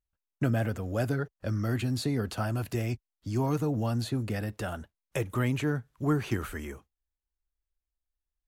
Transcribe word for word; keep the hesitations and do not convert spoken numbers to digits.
No matter the weather, emergency, or time of day, you're the ones who get it done. At Grainger, we're here for you.